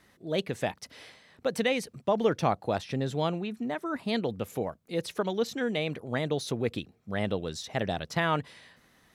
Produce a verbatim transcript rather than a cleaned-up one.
lake effect. But today's Bubbler Talk question is one we've never handled before. It's from a listener named Randall Sawicki. Randall was headed out of town.